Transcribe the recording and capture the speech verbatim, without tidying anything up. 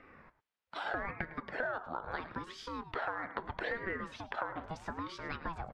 part of the problem? Like, was he part of the problem? Was he part of the solution? Like, was it